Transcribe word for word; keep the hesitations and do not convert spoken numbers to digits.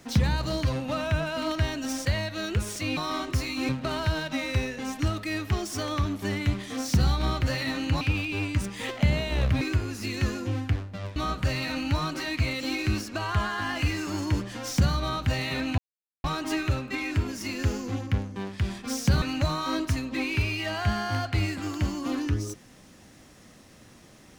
Travel the world and the seven seas. On to your buddies looking for something. Some of them want ease, abuse you. Some of them want to get used by you. Some of them want to abuse you. Some want to be abused.